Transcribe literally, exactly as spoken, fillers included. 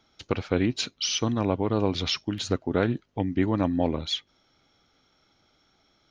Els preferits són a la vora dels esculls de corall on viuen en moles.